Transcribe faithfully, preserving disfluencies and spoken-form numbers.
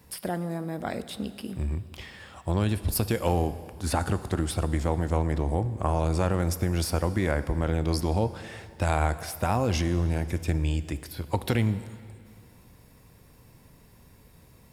odstraňujeme vaječníky. Mm-hmm. Ono ide v podstate o zákrok, ktorý už sa robí veľmi, veľmi dlho, ale zároveň s tým, že sa robí aj pomerne dosť dlho, tak stále žijú nejaké tie mýty, o ktorým